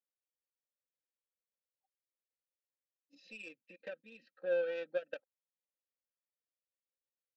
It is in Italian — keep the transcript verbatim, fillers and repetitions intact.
Sì, ti capisco e guarda